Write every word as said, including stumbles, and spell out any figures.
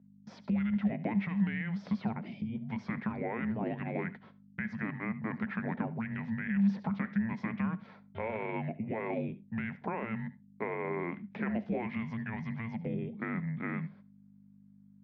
split into a bunch of naves to sort of hold the center line. We're all gonna like, basically I'm, I'm picturing like a ring of naves protecting the center, um, while Maeve Prime uh, camouflages and goes invisible and, and